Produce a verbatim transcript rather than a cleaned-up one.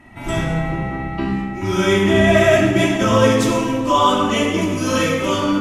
Người đến biến đổi chúng con đến những người con